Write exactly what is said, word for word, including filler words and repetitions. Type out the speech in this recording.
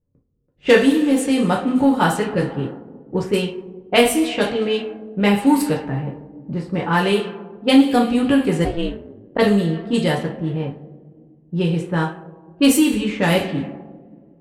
شبیہ میں سے متن کو حاصل کر کے اسے ایسی شکل میں محفوظ کرتا ہے جس میں آلے یعنی کمپیوٹر کے ذریعے ترمیم کی جا سکتی ہے۔ یہ حصہ کسی بھی شاعر کی